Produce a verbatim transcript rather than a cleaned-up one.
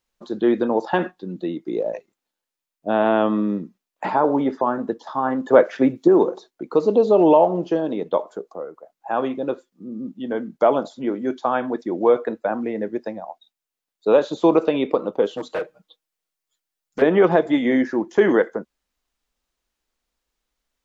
to do the Northampton D B A, um, how will you find the time to actually do it? Because it is a long journey, a doctorate program. How are you going to, you know, balance your, your time with your work and family and everything else? So that's the sort of thing you put in a personal statement. Then you'll have your usual two references.